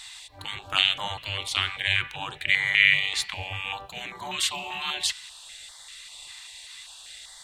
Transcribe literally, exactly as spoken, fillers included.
comprado con sangre por Cristo, con gozo al